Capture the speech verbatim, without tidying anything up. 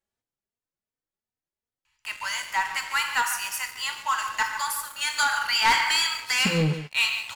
que puedes darte cuenta si ese tiempo lo estás consumiendo realmente sí. en tu